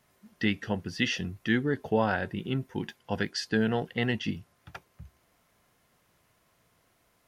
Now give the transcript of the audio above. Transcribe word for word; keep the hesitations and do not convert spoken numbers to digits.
decomposition do require the input of external energy.